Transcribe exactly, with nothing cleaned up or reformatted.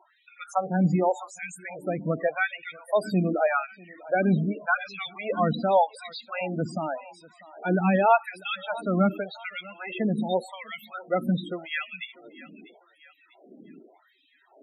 Sometimes he also says things like, وَكَذَلِكَ نُفَصِّلُ الْآيَاتِ. That is, we, that is how we ourselves explain the signs. Al-ayat is not just a reference to revelation, it's also a reference to reality.